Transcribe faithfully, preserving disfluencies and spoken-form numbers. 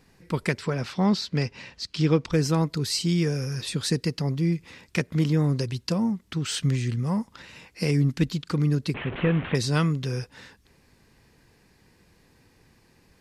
pour quatre fois la France, mais ce qui représente aussi euh, sur cette étendue quatre millions d'habitants, tous musulmans, et une petite communauté chrétienne très humble de